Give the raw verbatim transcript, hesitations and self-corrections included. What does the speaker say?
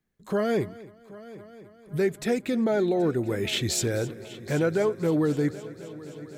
crying. "They've taken my Lord away," she said, "and I don't know where they've